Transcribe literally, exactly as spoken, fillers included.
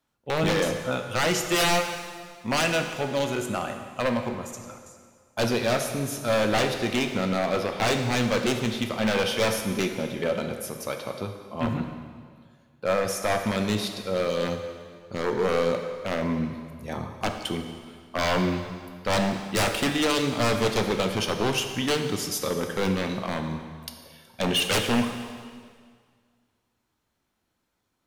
Und ja. äh, reicht der? Meine Prognose ist nein. Aber mal gucken, was du sagst. Also erstens äh, leichte Gegner. Ne? Also Heidenheim war definitiv einer der schwersten Gegner, die Werder in letzter Zeit hatte. Mhm. Ähm, das darf man nicht äh, äh, ähm, ja, abtun. Ähm, dann, ja, Kilian äh, wird ja wohl dann Fischer-Boß spielen. Das ist da bei Köln dann ähm, eine Schwächung.